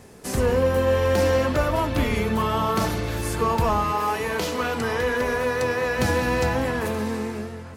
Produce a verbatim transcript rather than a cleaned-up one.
Себе в обіймах сховаєш мене.